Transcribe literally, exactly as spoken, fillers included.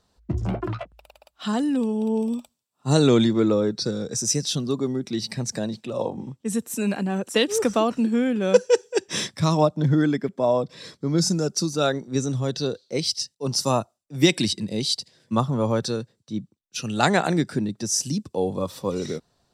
Hallo. Hallo, liebe Leute. Es ist jetzt schon so gemütlich, ich kann es gar nicht glauben. Wir sitzen in einer selbstgebauten Höhle. Caro hat eine Höhle gebaut. Wir müssen dazu sagen, wir sind heute echt, und zwar wirklich in echt, machen wir heute die schon lange angekündigte Sleepover-Folge.